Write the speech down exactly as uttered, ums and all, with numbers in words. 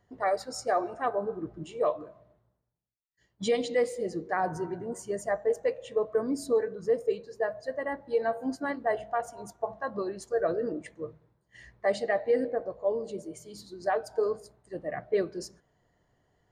ensaio social em favor do grupo de yoga. Diante desses resultados, evidencia-se a perspectiva promissora dos efeitos da fisioterapia na funcionalidade de pacientes portadores de esclerose múltipla. Tais terapias e protocolos de exercícios usados pelos fisioterapeutas